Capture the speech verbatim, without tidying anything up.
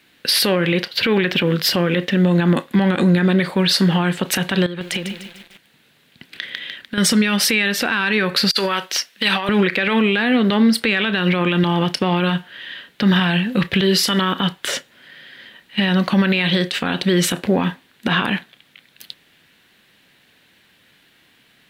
sorgligt, otroligt roligt sorgligt till många, många unga människor som har fått sätta livet till. Men som jag ser det så är det ju också så att vi har olika roller och de spelar den rollen av att vara de här upplysarna, att eh, de kommer ner hit för att visa på det här.